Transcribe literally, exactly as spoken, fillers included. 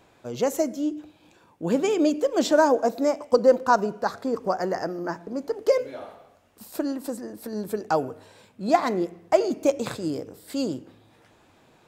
جسدي، وهذا ما يتمش راهو اثناء قدام قاضي التحقيق والا ما يتم كان في في في, في الاول. يعني اي تاخير في